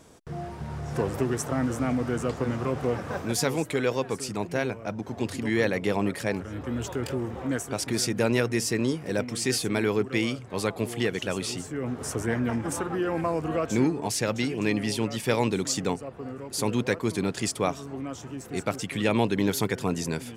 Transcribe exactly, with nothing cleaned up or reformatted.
Nous savons que l'Europe occidentale a beaucoup contribué à la guerre en Ukraine, parce que ces dernières décennies, elle a poussé ce malheureux pays dans un conflit avec la Russie. Nous, en Serbie, on a une vision différente de l'Occident, sans doute à cause de notre histoire, et particulièrement de mille neuf cent quatre-vingt-dix-neuf.